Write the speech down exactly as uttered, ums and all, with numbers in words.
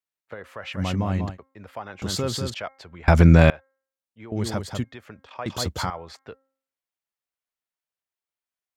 very fresh in my mind. In the financial services chapter we have in there, you always have two different types of powers that